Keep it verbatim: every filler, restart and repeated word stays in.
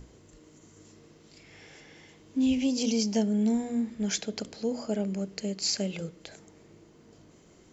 не виделись давно но что то плохо работает салют